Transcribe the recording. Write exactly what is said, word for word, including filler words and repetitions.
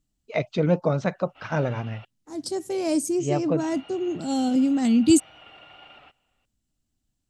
Actual में कौन सा कप कहाँ लगाना है। अच्छा फिर ऐसी ये सी आपको बात तुम ह्यूमैनिटीज